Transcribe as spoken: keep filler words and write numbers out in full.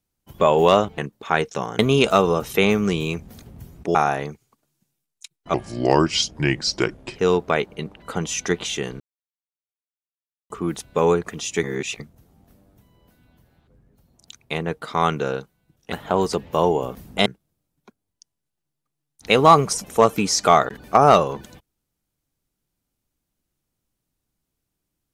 boa, and python. Any of a family by of large snakes that kill by constriction includes boa constrictors, anaconda, and the hell is a boa, and a long fluffy scar. Oh.